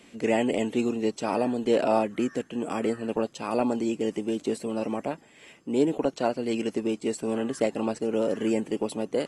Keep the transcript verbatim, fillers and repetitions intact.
Grand entry గురించి చాలా మంది డి థర్టీన్ ఆడియన్స్ అందరూ కూడా చాలా మంది ఈగలైతే వెయిట్ చేస్తూ ఉన్నారన్నమాట. నేను కూడా చాలా చాలా ఈగలైతే వెయిట్ చేస్తూ ఉన్నానండి శేఖర్ మాస్టర్ రీ ఎంట్రీ కోసం అయితే.